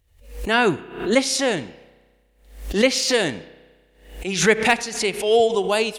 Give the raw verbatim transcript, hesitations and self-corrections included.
No, listen. Listen. He's repetitive all the way